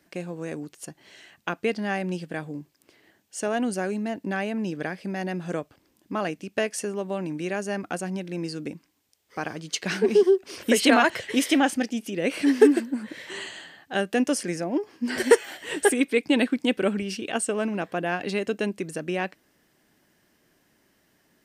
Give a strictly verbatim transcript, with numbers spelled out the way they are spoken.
kého vojevůdce a pět nájemných vrahů. Selenu zaujme nájemný vrah jménem Hrob. Malej týpek se zlovolným výrazem a zahnědlými zuby. Parádička. jistě, má, jistě má smrtící dech. Tento slizoun si ji pěkně nechutně prohlíží a Selenu napadá, že je to ten typ zabiják,